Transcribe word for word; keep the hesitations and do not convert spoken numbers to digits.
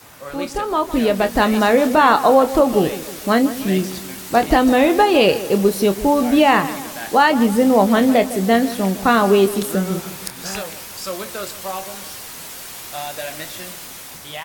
Utamaku ye Batamariba owo Togo one fused. Batamariba ye ebusuku bia wa gizin wo hwanda dance from kwa we sisi. So so with those problems uh, that I mentioned